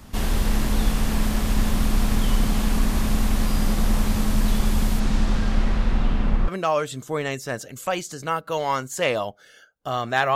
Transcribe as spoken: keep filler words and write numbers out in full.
seven dollars and forty-nine cents, and Feist does not go on sale um, that